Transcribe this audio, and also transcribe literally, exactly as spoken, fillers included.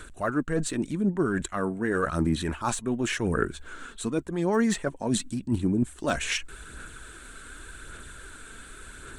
Quadrupeds and even birds are rare on these inhospitable shores, so that the Maoris have always eaten human flesh.